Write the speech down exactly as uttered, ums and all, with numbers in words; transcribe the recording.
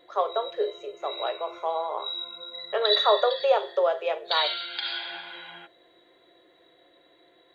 เขาต้องถือศีลสองร้อยกว่าข้อดังนั้นเขาต้องเตรียมตัวเตรียมใจ